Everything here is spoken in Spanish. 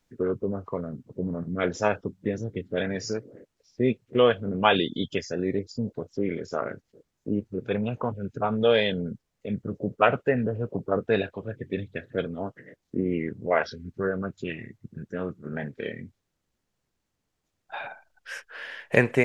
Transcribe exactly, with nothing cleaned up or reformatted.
y tú lo tomas con la- como normal, ¿sabes? Tú piensas que estar en ese ciclo es normal y, y que salir es imposible, ¿sabes? Y te terminas concentrando en, en preocuparte en vez de ocuparte de las cosas que tienes que hacer, ¿no? Y, bueno, ese es un problema que que tengo totalmente.